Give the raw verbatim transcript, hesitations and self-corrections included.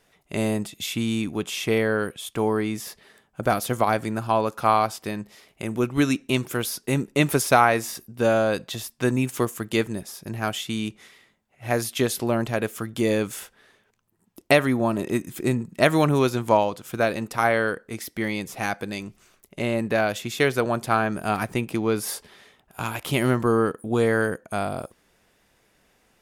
and she would share stories about surviving the Holocaust, and, and would really emph- em- emphasize the just the need for forgiveness, and how she has just learned how to forgive everyone in everyone who was involved for that entire experience happening. And uh, she shares that one time, uh, I think it was, uh, I can't remember where, uh,